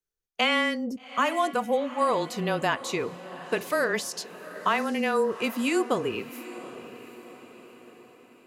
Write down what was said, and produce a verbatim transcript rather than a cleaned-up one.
And I want the whole world to know that too. But first, I want to know if you believe.